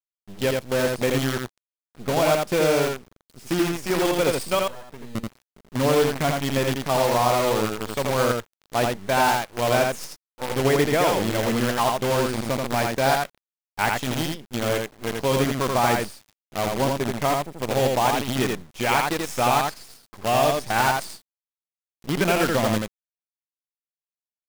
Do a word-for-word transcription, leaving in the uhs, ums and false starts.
gift list. Maybe you're going up to see see a little bit of snow in northern country, maybe Colorado or, or somewhere like that. Well, that's the way to go. You know, when you're outdoors and something like that, Action Heat, you know, the clothing provides uh, warmth and comfort for the whole body. Heated jackets, socks, gloves, hats, even undergarments.